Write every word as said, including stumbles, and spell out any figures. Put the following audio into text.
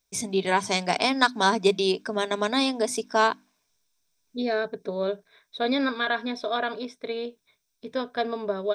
sendiri rasanya nggak enak, malah jadi kemana-mana ya nggak sih, Kak? Iya, betul. Soalnya ne marahnya seorang istri, itu akan membawa